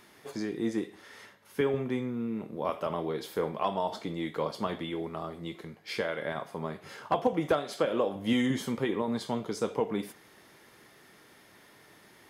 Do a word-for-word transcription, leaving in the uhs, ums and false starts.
Is it, is it filmed in, well, I don't know where it's filmed. I'm asking you guys, maybe you'll know and you can shout it out for me. I probably don't expect a lot of views from people on this one because they're probably